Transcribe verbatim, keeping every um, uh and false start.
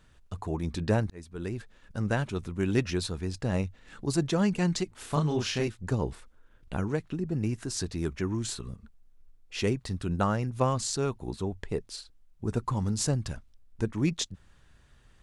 according to Dante's belief and that of the religious of his day, was a gigantic funnel-shaped gulf directly beneath the city of Jerusalem, shaped into nine vast circles or pits, with a common center that reached